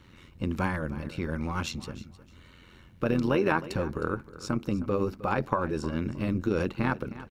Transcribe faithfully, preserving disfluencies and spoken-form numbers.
environment here in Washington. But in late October, something both bipartisan and good happened.